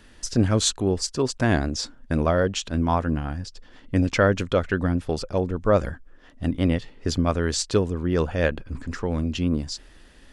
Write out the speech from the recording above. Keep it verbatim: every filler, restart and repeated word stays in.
Weston House School still stands, enlarged and modernized, in the charge of Doctor Grenfell's elder brother, and in it his mother is still the real head and controlling genius.